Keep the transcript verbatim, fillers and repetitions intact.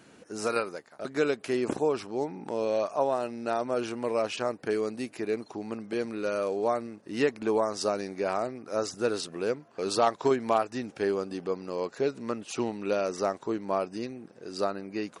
زەرەر دەکات. گەلە کەیف خۆش بووم ئەوان نامەژ من ڕاشان پەیوەندی کردن و من بێم لە وان یەک لە وان زانینگەهان ئەس دەرس بڵێم. زانکۆی ماردین پەیوەندی بە منەوە کرد، من چووم لە زانکۆی ماردین زانینگەی